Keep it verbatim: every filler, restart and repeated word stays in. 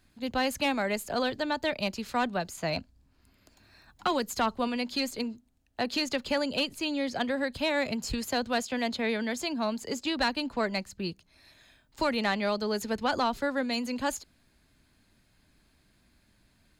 by a scam artist alert them at their anti-fraud website. A Woodstock woman accused in, accused of killing eight seniors under her care in two southwestern Ontario nursing homes is due back in court next week. forty-nine-year-old Elizabeth Wetlaufer remains in custody.